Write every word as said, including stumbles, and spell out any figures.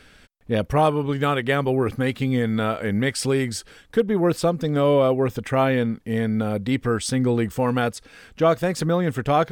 Yeah, probably not a gamble worth making in uh, in mixed leagues. Could be worth something, though, uh, worth a try in, in uh, deeper single league formats. Jock, thanks a million for talking